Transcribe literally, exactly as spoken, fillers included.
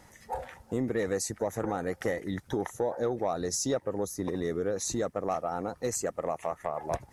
In breve si può affermare che il tuffo è uguale sia per lo stile libre, sia per la rana e sia per la farfalla.